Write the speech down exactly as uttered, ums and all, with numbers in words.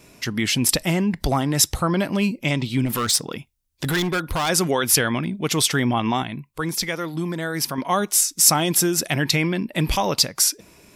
contributions to end blindness permanently and universally. The Greenberg Prize Award Ceremony, which will stream online, brings together luminaries from arts, sciences, entertainment, and politics